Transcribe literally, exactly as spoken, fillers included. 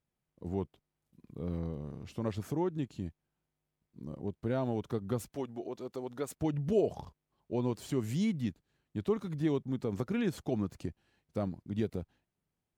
вот, э, что наши сродники, вот прямо вот как Господь, вот это вот Господь Бог, Он вот все видит, не только где вот мы там закрылись в комнатке, там где-то,